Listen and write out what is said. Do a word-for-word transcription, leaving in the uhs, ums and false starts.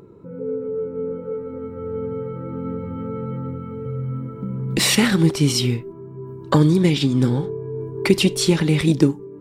Ferme tes yeux en imaginant que tu tires les rideaux